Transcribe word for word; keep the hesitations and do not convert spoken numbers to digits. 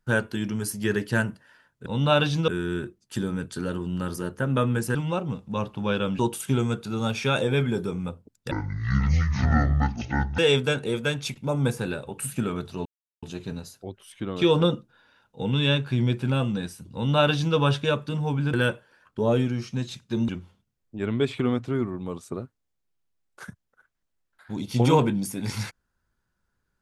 hayatta yürümesi gereken. Onun haricinde e, kilometreler bunlar zaten. Ben mesela var mı Bartu Bayramcı? otuz kilometreden aşağı eve bile dönmem. Yani yirmi kilometre. Evden evden çıkmam mesela. otuz kilometre olacak en az. otuz Ki kilometre. onun onun yani kıymetini anlayasın. Onun haricinde başka yaptığın hobiler, mesela doğa yürüyüşüne çıktım. yirmi beş kilometre yürürüm ara sıra. Bu ikinci Onu hobin mi senin?